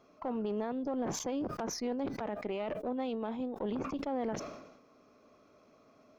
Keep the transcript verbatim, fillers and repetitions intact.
combinando las seis pasiones para crear una imagen holística de la